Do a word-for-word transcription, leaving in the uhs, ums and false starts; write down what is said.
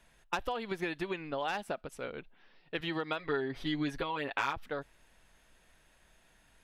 I thought he was going to do it in the last episode. If you remember, he was going after